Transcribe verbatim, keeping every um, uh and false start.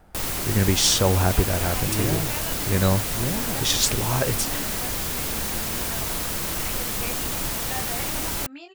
you're gonna be so happy that happened to yeah. you. You know, yeah. it's just a lot. It's